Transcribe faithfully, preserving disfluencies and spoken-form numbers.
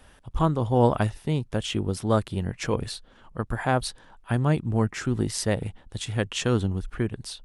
Upon the whole, I think that she was lucky in her choice, or perhaps I might more truly say that she had chosen with prudence.